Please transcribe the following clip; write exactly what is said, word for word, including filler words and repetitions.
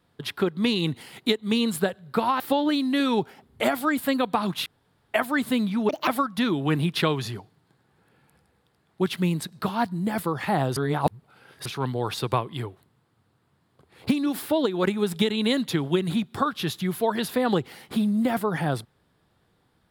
could mean, it means that God fully knew everything about you, everything you would ever do when he chose you. Which means God never has remorse about you. He knew fully what he was getting into when he purchased you for his family. He never has.